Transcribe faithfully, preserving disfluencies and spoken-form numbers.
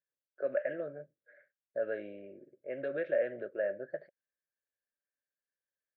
Cơ bản luôn á, tại vì em đâu biết là em được làm với khách